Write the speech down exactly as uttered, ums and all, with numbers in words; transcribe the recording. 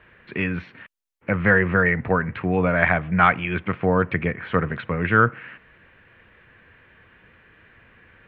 is a very, very important tool that I have not used before to get sort of exposure.